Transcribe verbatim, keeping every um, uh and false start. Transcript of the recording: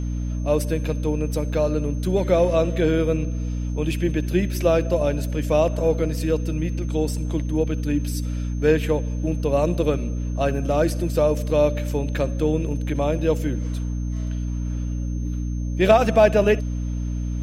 aus den Kantonen Sankt Gallen und Thurgau angehören und ich bin Betriebsleiter eines privat organisierten mittelgroßen Kulturbetriebs, welcher unter anderem einen Leistungsauftrag von Kanton und Gemeinde erfüllt. Gerade bei der letzten